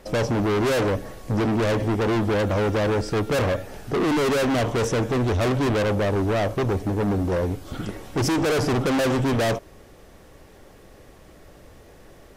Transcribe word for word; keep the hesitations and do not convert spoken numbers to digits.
पास में जो एरियाज है जिनकी हाइट की करीब जो है ढाई हजार से ऊपर है, तो इन एरियाज में आप कह सकते हैं कि हल्की बर्फबारी जो है आपको देखने को मिल जाएगी। इसी तरह सिरकंडा जी की बात